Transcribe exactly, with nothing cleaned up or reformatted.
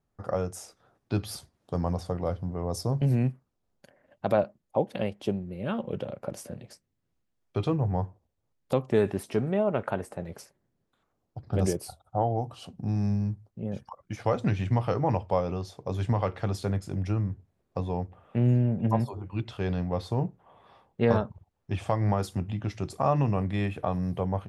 als Dips, wenn man das vergleichen will, weißt du? Mhm. Aber taugt dir eigentlich Gym mehr oder Calisthenics? Bitte nochmal. Taugt dir das Gym mehr oder Calisthenics? Ob mir Wenn du das jetzt. taugt? Hm, Ja. ich, ich weiß nicht, ich mache ja immer noch beides. Also ich mache halt Calisthenics im Gym. Also Mhm. mach Mhm. so Hybridtraining, weißt du? Also Ja. ich fange meist mit Liegestütz an und dann gehe ich an, da mache